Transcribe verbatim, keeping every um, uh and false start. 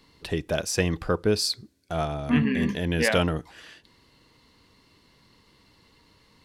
take that same purpose uh, mm-hmm. and, and has yeah. done a